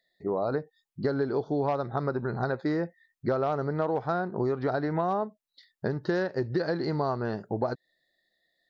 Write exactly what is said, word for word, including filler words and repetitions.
واله. قال للأخو هذا محمد بن الحنفية، قال أنا من روحان ويرجع الإمام أنت ادعي الإمامة، وبعد